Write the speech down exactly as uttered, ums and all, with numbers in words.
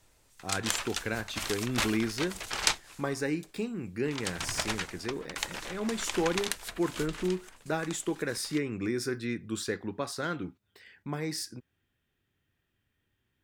aristocrática inglesa, mas aí quem ganha a cena, quer dizer, é, é uma história, portanto, da aristocracia inglesa de, do século passado, mas